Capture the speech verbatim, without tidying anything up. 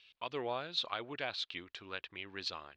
Otherwise, I would ask you to let me resign.